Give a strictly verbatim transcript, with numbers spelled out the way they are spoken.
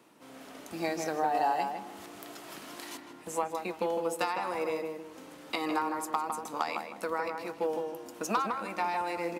Here's the right eye. His left pupil was dilated and non-responsive to light. The right pupil was moderately dilated